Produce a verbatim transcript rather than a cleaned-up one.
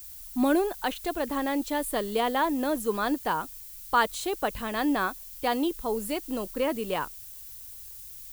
म्हणून अष्टप्रधानांच्या सल्ल्याला न जुमानता पाचशे पठाणांना त्यांनी फौजेत नोकऱ्या दिल्या.